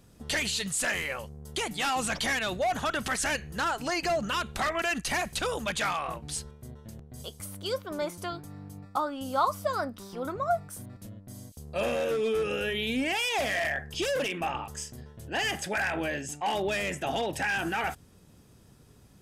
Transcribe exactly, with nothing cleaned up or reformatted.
Cation sale! Get y'all's a can of one hundred percent not legal, not permanent tattoo my jobs! Excuse me, mister. Are y'all selling cutie marks? Oh, uh, yeah! Cutie marks! That's what I was always the whole time, not a